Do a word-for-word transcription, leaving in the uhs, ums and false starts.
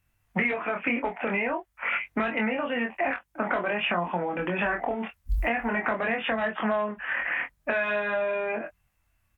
biografie op toneel. Maar inmiddels is het echt een cabaretshow geworden. Dus hij komt echt met een cabaretshow. Hij heeft gewoon... Uh,